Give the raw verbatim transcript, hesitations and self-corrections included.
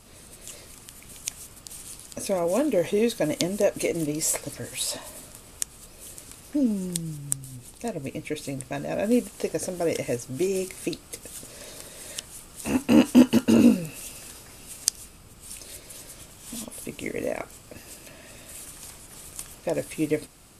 So I wonder who's going to end up getting these slippers. Hmm. That'll be interesting to find out. I need to think of somebody that has big feet. I'll figure it out. Got a few different